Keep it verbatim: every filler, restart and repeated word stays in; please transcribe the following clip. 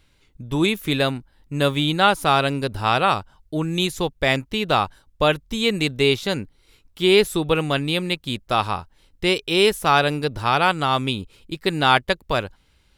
दूई फिल्म नवीना सारंगधारा उन्नी सौ पैंत्ती दा परतियै निर्देशन के. सुब्रमण्यम ने कीता हा ते एह् सारंगधारा नामी इक नाटक पर